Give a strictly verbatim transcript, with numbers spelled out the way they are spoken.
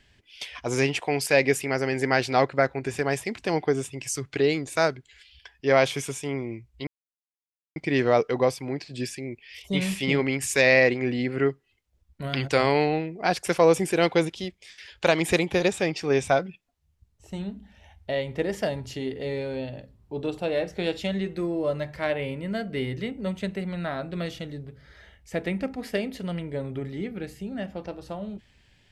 Às vezes a gente consegue, assim, mais ou menos imaginar o que vai acontecer, mas sempre tem uma coisa, assim, que surpreende, sabe? E eu acho isso, assim, incrível. Eu eu gosto muito disso em, em Sim, sim. filme, em série, em livro. Aham. Então, acho que você falou, assim, seria uma coisa que, pra mim, seria interessante ler, sabe? Sim, é interessante. É, o Dostoiévski, eu já tinha lido Ana Karenina dele, não tinha terminado, mas tinha lido setenta por cento, se eu não me engano, do livro, assim, né? Faltava só um